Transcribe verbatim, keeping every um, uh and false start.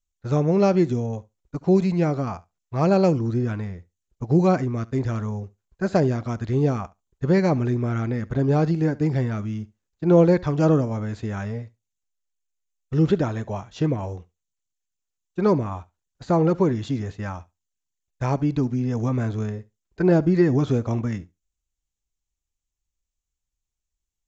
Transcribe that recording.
တစောင်းမုံလာပြည့်ကျော်တခိုးကြီးညကငါးလလောက်လူသေးတာနဲ့ဘကူးကအိမ်မှာတိမ့်ထားတော့တက်ဆိုင်ရာကတည်င်းရတပည့်ကမလိမ္မာတာနဲ့ဗဒမားကြီးလည်းအသိခံရပြီးကျွန်တော်လည်းထောင်ချတော့တာပါပဲဆရာရဲ့ဘလို့ဖြစ်တာလဲကွာရှင်းပါဦးကျွန်တော်မှာအဆောင်လက်ဖွဲ့တွေရှိတယ်ဆရာဓာပြီးတုပ်ပြီးတဲ့ဝက်မှန်ဆွဲတနက်ပြီးတဲ့ဝက်ဆွဲကောင်းပိတ်